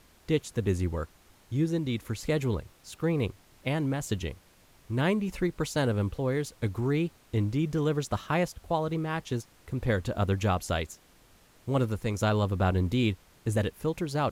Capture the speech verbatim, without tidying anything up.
Ditch the busy work. Use Indeed for scheduling, screening, and messaging. ninety-three percent of employers agree Indeed delivers the highest quality matches compared to other job sites. One of the things I love about Indeed is that it filters out